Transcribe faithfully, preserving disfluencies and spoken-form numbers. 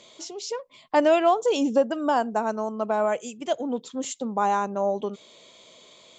Çalışmışım. Hani öyle olunca izledim ben de hani onunla beraber. İ bir de unutmuştum bayağı ne olduğunu.